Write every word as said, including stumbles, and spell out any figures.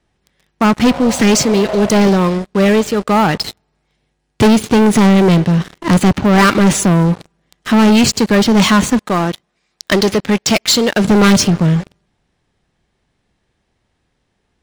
While people say to me all day long, "Where is your God?" These things I remember as I pour out my soul, how I used to go to the house of God under the protection of the Mighty One.